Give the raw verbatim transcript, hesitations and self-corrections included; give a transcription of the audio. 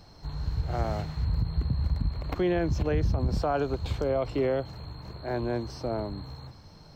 uh, Queen Anne's lace on the side of the trail here, and then some